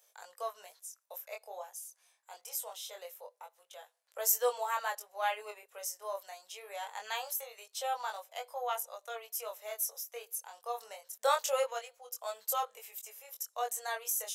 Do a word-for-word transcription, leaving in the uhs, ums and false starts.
and government of ECOWAS, and this one shele for Abuja. President Muhammadu Buhari will be President of Nigeria, and na him say the chairman of ECOWAS Authority of Heads of States and Government don throw body put on top the fifty-fifth ordinary session